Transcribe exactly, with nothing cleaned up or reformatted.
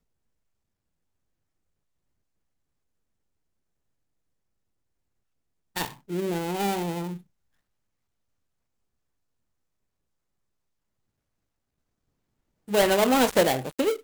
Ah, no. Bueno, vamos a hacer algo, ¿sí?